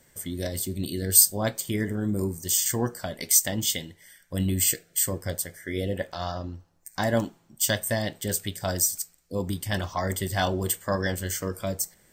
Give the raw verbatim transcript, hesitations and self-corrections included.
For you guys, you can either select here to remove the shortcut extension when new sh shortcuts are created. Um, I don't check that just because it'll be kind of hard to tell which programs are shortcuts.